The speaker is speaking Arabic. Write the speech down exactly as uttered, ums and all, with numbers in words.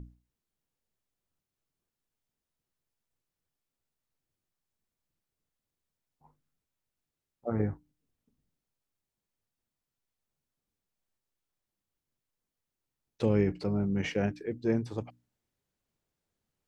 ايوه. طيب تمام ماشي، يعني ابدأ انت طب.